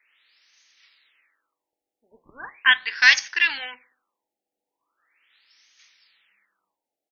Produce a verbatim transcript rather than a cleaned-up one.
Отдыхать в Крыму.